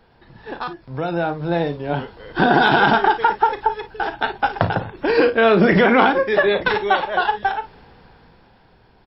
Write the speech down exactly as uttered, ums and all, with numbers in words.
Brother, I'm playing, yo. That was a good one.